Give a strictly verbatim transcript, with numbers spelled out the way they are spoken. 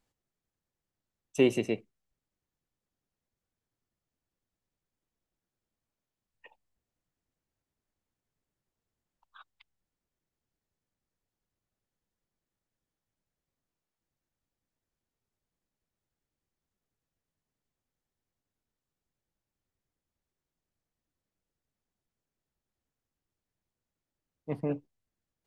Sí, sí, sí. Ujú.